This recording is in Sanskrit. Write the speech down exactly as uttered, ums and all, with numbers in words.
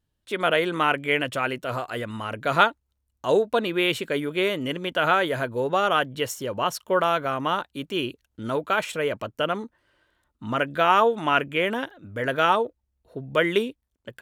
पश्चिमरैल्मार्गेण चालितः अयं मार्गः औपनिवेशिकयुगे निर्मितः यः गोवाराज्यस्य वास्कोडगामा इति नौकाश्रयपत्तनं मर्गाव्मार्गेण बेळगाव् हुब्बळ्ळि